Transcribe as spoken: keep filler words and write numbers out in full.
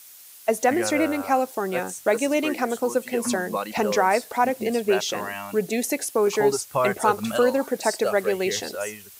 As demonstrated gotta, in California, let's, regulating let's chemicals of concern can drive product innovation, reduce exposures, and prompt further protective regulation. Right here, so